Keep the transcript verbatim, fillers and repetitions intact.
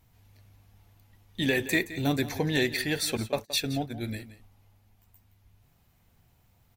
Il a été l'un des premiers à écrire sur le partitionnement des données.